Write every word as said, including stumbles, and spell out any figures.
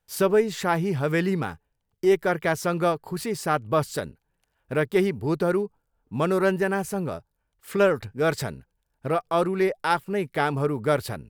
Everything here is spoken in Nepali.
सबै शाही हवेलीमा एकअर्कासँग खुसीसाथ बस्छन् र केही भूतहरू मनोरञ्जनासँग फ्लर्ट गर्छन् र अरूले आफ्नै कामहरू गर्छन्।